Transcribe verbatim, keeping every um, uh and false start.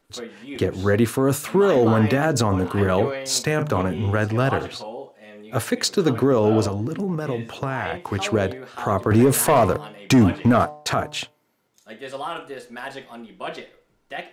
Get ready for a thrill when Dad's on the grill, stamped on it in red letters. Affixed to the grill was a little metal plaque which read, "Property of Father, do not touch." Like, there's a lot of this Magic on the budget deck